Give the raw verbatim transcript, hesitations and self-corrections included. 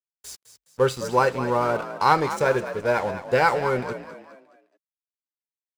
versus Lightning Rod. I'm excited for that one. That one